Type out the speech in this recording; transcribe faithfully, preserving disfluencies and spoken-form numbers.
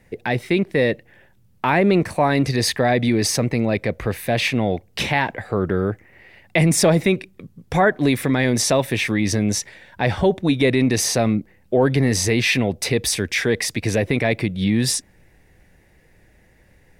I think that I'm inclined to describe you as something like a professional cat herder. And so I think partly for my own selfish reasons, I hope we get into some organizational tips or tricks because I think I could use